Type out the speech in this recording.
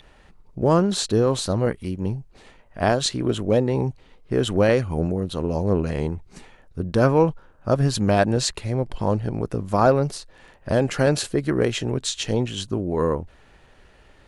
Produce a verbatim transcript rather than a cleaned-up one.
One still summer evening, as he was wending his way homewards along a lane, the devil of his madness came upon him with a violence and transfiguration which changes the world.